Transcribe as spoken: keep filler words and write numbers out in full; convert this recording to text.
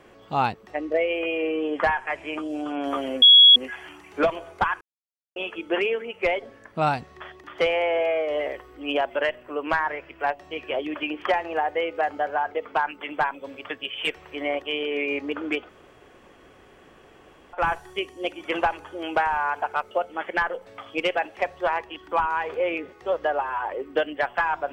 Rồi. Andre ra cả chừng long start ni kibriu hiken. Rồi. Te ni abret kelumar ki plastik ayu jing siang ila de bandara de bam jing bam kom gitu ki ship ini ki minbit. Plastik ni ki jing bam ba dakakot maknaru ide ban cap sa ki fly eh to dala don jaka